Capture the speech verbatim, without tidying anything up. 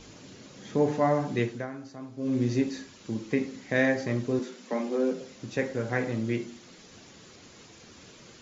So far, they've done some home visits to take hair samples from her to check her height and weight.